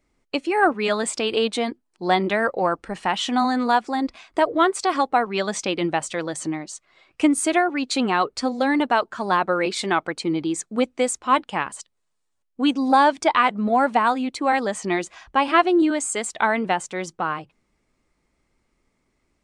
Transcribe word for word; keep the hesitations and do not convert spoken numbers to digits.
If you're a real estate agent, lender, or professional in Loveland that wants to help our real estate investor listeners, consider reaching out to learn about collaboration opportunities with this podcast. We'd love to add more value to our listeners by having you assist our investors by